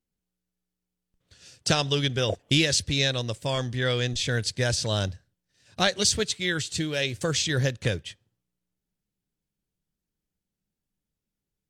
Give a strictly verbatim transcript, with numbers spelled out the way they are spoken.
Tom Luganville, E S P N on the Farm Bureau Insurance Guest Line. All right, let's switch gears to a first-year head coach.